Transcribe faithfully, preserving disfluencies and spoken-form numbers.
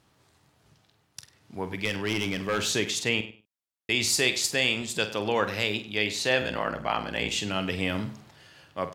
We'll begin reading in verse sixteen. These six things doth the Lord hate, yea, seven are an abomination unto him.